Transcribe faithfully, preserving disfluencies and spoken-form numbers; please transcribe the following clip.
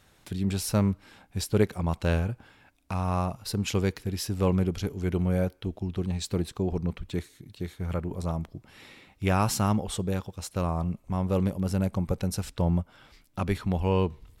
Tvrdím, že jsem historik amatér a jsem člověk, který si velmi dobře uvědomuje tu kulturně historickou hodnotu těch, těch hradů a zámků. Já sám o sobě jako kastelán mám velmi omezené kompetence v tom, abych mohl